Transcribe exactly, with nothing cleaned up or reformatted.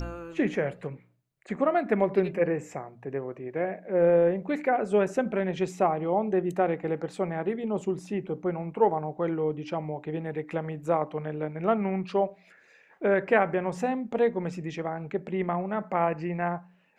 Sì, certo, sicuramente molto Quindi, interessante, devo dire. Eh, in quel caso è sempre necessario, onde evitare che le persone arrivino sul sito e poi non trovano quello, diciamo, che viene reclamizzato nel- nell'annuncio, eh, che abbiano sempre, come si diceva anche prima, una pagina